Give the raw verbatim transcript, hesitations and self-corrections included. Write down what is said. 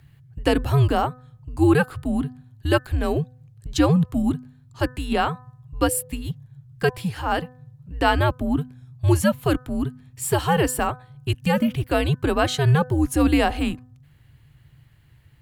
दरभंगा, गोरखपुर, लखनऊ, जौनपुर, हतिया, बस्ती, कथिहार, दानापूर, मुझफ्फरपूर, सहारसा इत्यादी ठिकाणी प्रवाशांना पोहोचवले आहे.